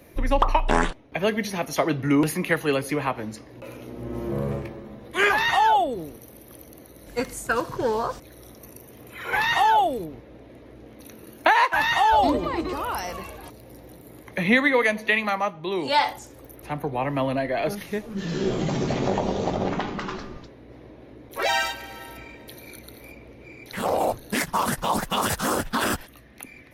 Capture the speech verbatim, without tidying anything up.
The results pop. I feel like we just have to start with blue. Listen carefully, let's see what happens. Oh! It's so cool. Oh! Oh! Oh my god. Here we go again, staining my mouth blue. Yes. Time for watermelon, I guess. Okay.